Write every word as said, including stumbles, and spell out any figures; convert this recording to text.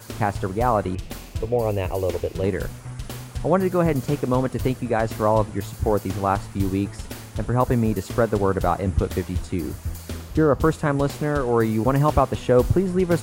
cast a reality, but more on that a little bit later. I wanted to go ahead and take a moment to thank you guys for all of your support these last few weeks and for helping me to spread the word about Input fifty-two. If you're a first-time listener or you want to help out the show, please leave us